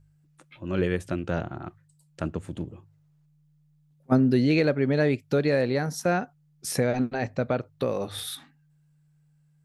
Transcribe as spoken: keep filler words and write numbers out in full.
¿O no le ves tanta, tanto futuro? Cuando llegue la primera victoria de Alianza, se van a destapar todos.